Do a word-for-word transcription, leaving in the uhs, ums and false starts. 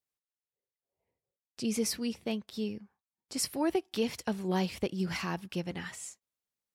Jesus, we thank you just for the gift of life that you have given us.